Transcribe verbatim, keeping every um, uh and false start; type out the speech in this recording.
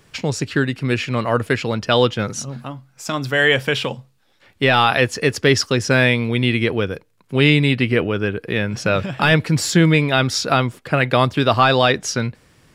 National Security Commission on Artificial Intelligence. Oh, wow. Sounds very official. Yeah, it's it's basically saying we need to get with it. We need to get with it. And so I am consuming, I'm I'm kind of gone through the highlights and